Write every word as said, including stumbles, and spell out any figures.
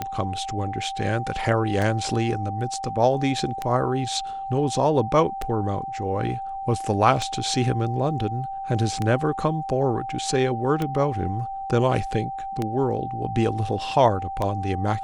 comes to understand that Harry Annesley, in the midst of all these inquiries, knows all about poor Mountjoy, was the last to see him in London, and has never come forward to say a word about him, then I think the world will be a little hard upon the Immaculate